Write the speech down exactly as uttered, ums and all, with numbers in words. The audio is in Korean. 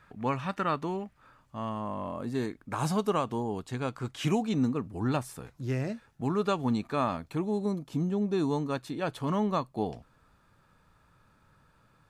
뭘 하더라도 어 이제 나서더라도 제가 그 기록이 있는 걸 몰랐어요. 예. 모르다 보니까 결국은 김종대 의원 같이 야 전원 갖고